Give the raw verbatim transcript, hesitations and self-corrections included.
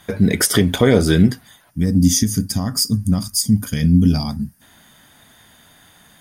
extrem teuer sind, werden die Schiffe tags und nachts von Kränen beladen.